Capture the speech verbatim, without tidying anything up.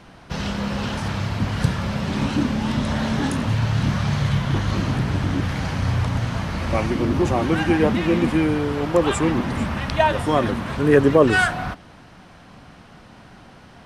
Αν δικονικός ανέβηκε γιατί δεν είχε ομάδα σου έμεινος. Αυτό ανέβηκε. Είναι για την πάλωση.